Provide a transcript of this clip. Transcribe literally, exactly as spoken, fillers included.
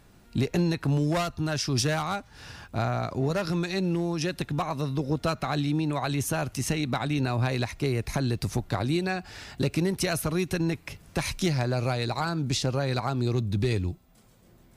لأنك مواطنة شجاعة، آه ورغم أنه جاتك بعض الضغوطات على اليمين وعلى اليسار تسيب علينا وهاي الحكاية تحلت وفك علينا، لكن أنت أصريت أنك تحكيها للرأي العام باش الرأي العام يرد باله.